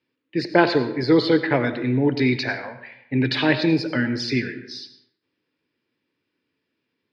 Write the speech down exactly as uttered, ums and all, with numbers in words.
This battle is also covered in more detail in the Titans Own series.